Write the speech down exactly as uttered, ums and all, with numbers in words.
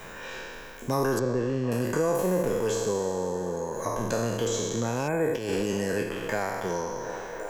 Mauro Zandellini al microfono per questo appuntamento settimanale che viene replicato